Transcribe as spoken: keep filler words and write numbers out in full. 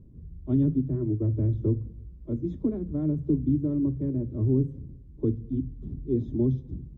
Anyagi támogatások. Az iskolát választók bizalma kellett ahhoz, hogy itt és most